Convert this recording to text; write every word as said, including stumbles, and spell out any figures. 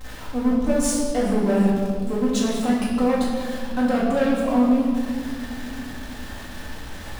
I will praise everywhere, for which I thank God and our brave army,